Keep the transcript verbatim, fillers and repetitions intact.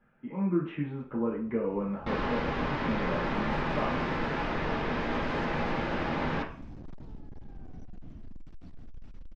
The angler chooses to let it go and the hook ends up